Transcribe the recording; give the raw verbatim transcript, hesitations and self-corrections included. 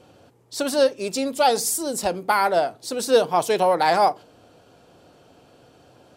是不是已经赚四成八了？是不是？好，所以头来哈，